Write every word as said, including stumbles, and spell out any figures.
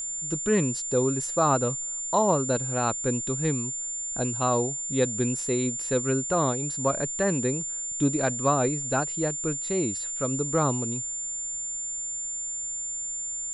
The prince told his father all that had happened to him and how he had been saved several times by attending to the advice that he had purchased from the Brahmani.